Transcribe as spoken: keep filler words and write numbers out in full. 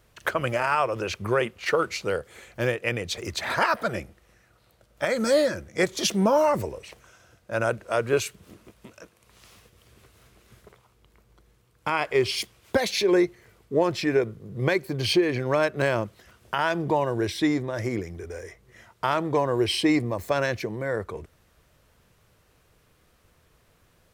coming out of this great church there. And, it, and it's, it's happening. Amen. It's just marvelous. And I, I just, I especially want you to make the decision right now. I'm going to receive my healing today. I'm going to receive my financial miracle.